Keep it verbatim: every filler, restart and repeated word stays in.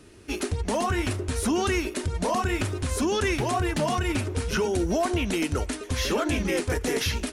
మోరి సూరి మోరి సూరి మోరి మోరి యో ఓని నేను షోని నే పెతేషి